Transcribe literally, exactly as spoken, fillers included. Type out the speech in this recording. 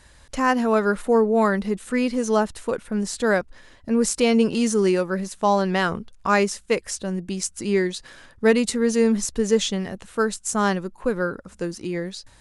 Tad, however, forewarned, had freed his left foot from the stirrup and was standing easily over his fallen mount, eyes fixed on the beast's ears, ready to resume his position at the first sign of a quiver of those ears.